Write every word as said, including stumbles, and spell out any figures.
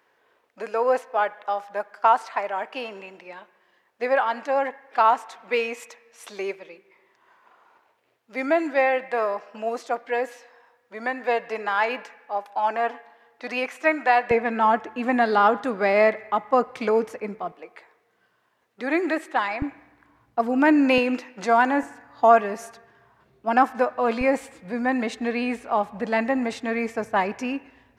the lowest part of the caste hierarchy in India. They were under caste-based slavery. Women were the most oppressed. Women were denied of honor to the extent that they were not even allowed to wear upper clothes in public. During this time, a woman named Johannes Horst, one of the earliest women missionaries of the London Missionary Society,